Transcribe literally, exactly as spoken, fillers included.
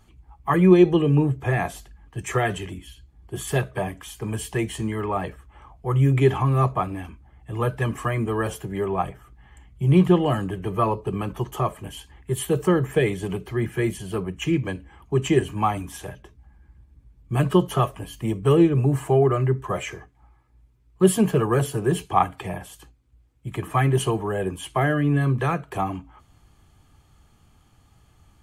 Are you able to move past the tragedies, the setbacks, the mistakes in your life? Or do you get hung up on them and let them frame the rest of your life? You need to learn to develop the mental toughness. It's the third phase of the three phases of achievement, which is mindset. Mental toughness, the ability to move forward under pressure. Listen to the rest of this podcast. You can find us over at inspiring them dot com